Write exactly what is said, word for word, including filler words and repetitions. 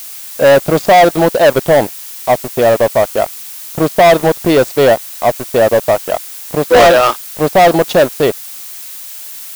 Eh, Trossard mot Everton, assisterad av Saka. Trossard mot P S V, assisterad av Saka. Trossard, ja, ja. Trossard mot Chelsea.